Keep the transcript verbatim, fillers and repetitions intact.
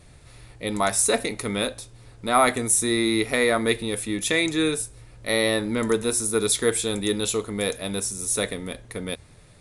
In my second commit, now I can see, hey, I'm making a few changes, and remember, this is the description, the initial commit, and this is the second commit.